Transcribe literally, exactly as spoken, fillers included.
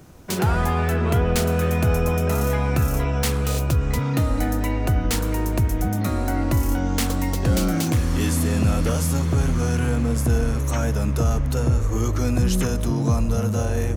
Естен адастық бір-бірімізді қайдан таптық, өкінішті туғандардай